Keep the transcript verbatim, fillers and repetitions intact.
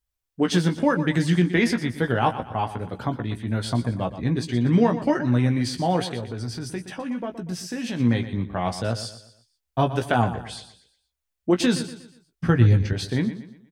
which is important because you can basically figure out the profit of a company if you know something about the industry. And then more importantly, in these smaller scale businesses, they tell you about the decision-making process of the founders, which is pretty interesting.